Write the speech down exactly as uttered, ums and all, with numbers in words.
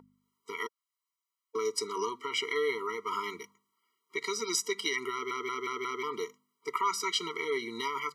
The area it's in the low-pressure area right behind it. Because it is sticky and grab it around it, the cross-section of area you now have